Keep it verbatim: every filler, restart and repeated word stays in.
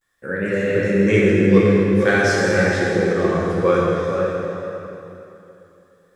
or anything, but they made it look faster and actually pulled it off, but